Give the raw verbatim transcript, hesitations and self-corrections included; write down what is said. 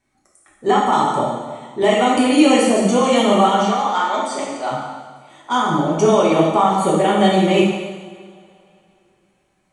L'apapo. L'aimacherio est sa gioia no baxo a non zenga. Amo, gioio, pazzo, grande animeto.